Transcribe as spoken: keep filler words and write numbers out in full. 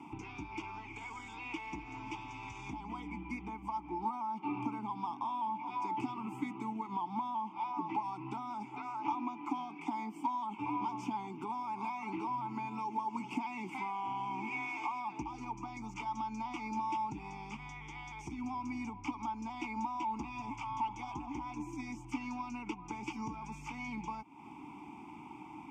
Vodka run, put it on my arm. Just counted the fifty with my mom. The ball done. All my car came from. My chain glowing, I ain't going, man. Look where we came from. Uh, all your bangles got my name on it. She want me to put my name on it. I got the hottest sixteen, one of the best you ever seen, but